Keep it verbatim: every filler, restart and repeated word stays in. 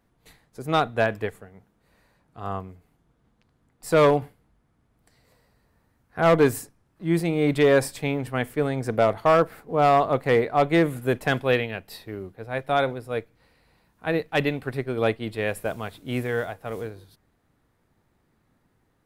So it's not that different. Um, so how does using A J S change my feelings about HARP? Well, okay, I'll give the templating a two, because I thought it was like, I, di I didn't particularly like E J S that much either. I thought it was